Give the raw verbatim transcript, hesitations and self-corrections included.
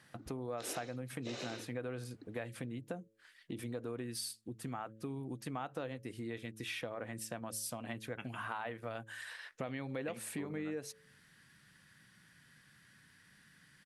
a saga do infinito, né? Vingadores Guerra Infinita e Vingadores Ultimato. Ultimato a gente ri, a gente chora, a gente se emociona, a gente fica com raiva. Pra mim, o melhor Tem filme... Tudo, né?